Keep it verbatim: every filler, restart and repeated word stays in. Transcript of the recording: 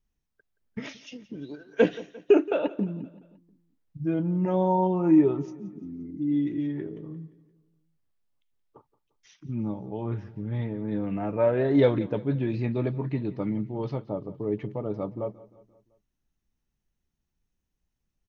Yo no, Dios mío. No, es que me, me dio una rabia y ahorita pues yo diciéndole porque yo también puedo sacar provecho para esa plata.